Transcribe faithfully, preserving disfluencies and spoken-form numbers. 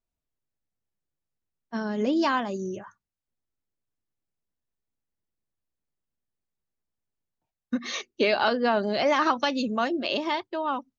Ờ, lý do là gì ạ? Kiểu ở gần ấy là không có gì mới mẻ hết đúng không?